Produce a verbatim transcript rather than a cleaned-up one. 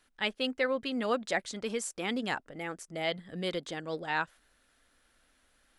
"I think there will be no objection to his standing up," announced Ned, amid a general laugh.